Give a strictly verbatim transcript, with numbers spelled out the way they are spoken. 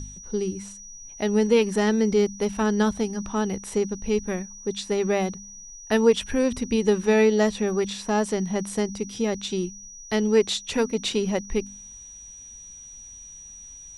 police, and when they examined it, they found nothing upon it save a paper, which they read, and which proved to be the very letter which Sazen had sent to Kihachi, and which Chokichi had picked